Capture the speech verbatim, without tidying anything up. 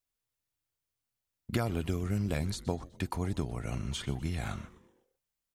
Gallerdörren längst bort i korridoren slog igen.